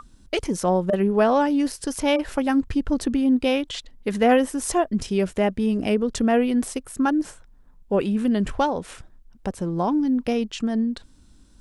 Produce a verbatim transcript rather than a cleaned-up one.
It is all very well, I used to say, for young people to be engaged, if there is a certainty of their being able to marry in six months, or even in twelve. But a long engagement...